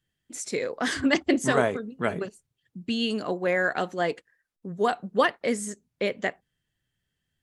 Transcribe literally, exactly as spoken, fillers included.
to. And so right, for me, right. it was being aware of like, what, what is it that